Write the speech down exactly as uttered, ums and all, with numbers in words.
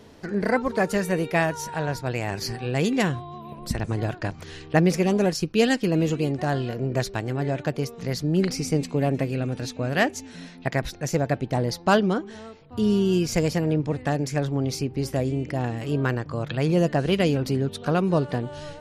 Reportatges dedicats a les Balears. La illa serà Mallorca, la més gran de l'arxipèlag i la més oriental d'Espanya. Mallorca té tres mil sis-cents quaranta quilòmetres quadrats, la, cap la seva capital és Palma i segueixen en importància els municipis d'Inca i Manacor. La illa de Cabrera i els illots que l'envolten